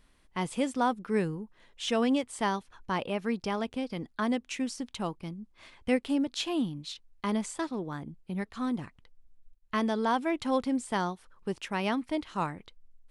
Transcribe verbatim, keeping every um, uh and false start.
As his love grew, showing itself by every delicate and unobtrusive token, there came a change, and a subtle one, in her conduct. And the lover told himself with triumphant heart,